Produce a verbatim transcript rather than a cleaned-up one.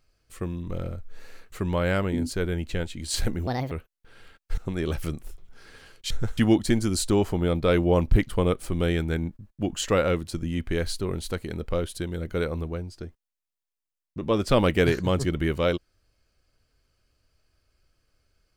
from uh, from Miami and said, any chance you could send me one on the eleventh. She walked into the store for me on day one, picked one up for me, and then walked straight over to the U P S store and stuck it in the post to me, and I got it on the Wednesday. But by the time I get it, mine's going to be available.